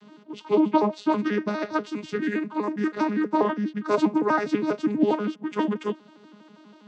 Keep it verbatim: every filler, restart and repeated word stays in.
School adults Sunday by Hudson City and Columbia County authorities because of the rising Hudson waters, which overtook